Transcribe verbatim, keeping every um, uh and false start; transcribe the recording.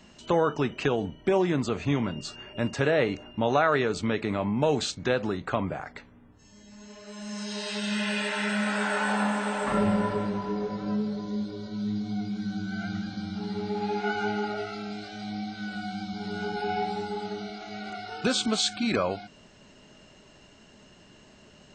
historically killed billions of humans, and today malaria is making a most deadly comeback. This mosquito